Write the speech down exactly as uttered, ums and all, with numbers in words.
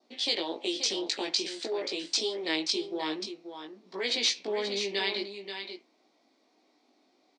Kittle, eighteen twenty-four to eighteen ninety-one, British-born United